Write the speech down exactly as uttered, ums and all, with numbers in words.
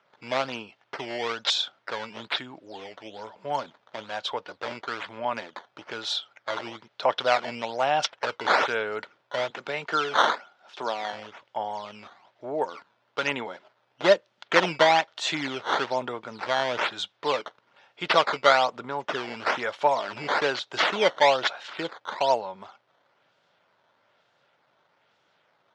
money towards going into World War One, and that's what the bankers wanted, because as we talked about in the last episode, uh, the bankers thrive on war. But anyway, yet getting back to Servando Gonzalez's book, he talks about the military and the C F R, and he says the C F R's fifth column